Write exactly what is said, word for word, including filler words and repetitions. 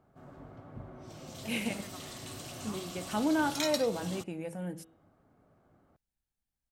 근데 이게 다문화 사회로 만들기 위해서는